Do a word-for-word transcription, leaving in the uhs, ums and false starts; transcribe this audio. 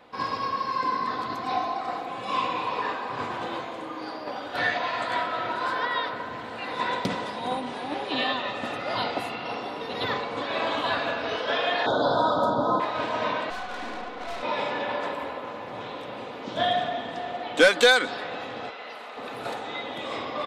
Cer, cer.